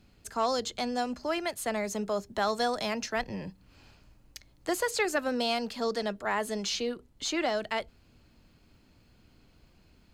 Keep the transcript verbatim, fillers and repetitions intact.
College and the employment centers in both Belleville and Trenton. The sisters of a man killed in a brazen shoot shootout at